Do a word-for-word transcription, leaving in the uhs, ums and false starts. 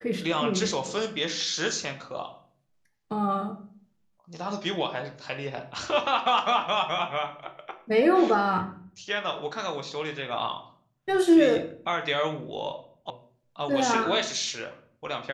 可以两只手分别十千克。啊，你拉的比我还还厉害。没有吧？天呐，我看看我手里这个啊，就是二点五。哦啊，我是我也是十，我两瓶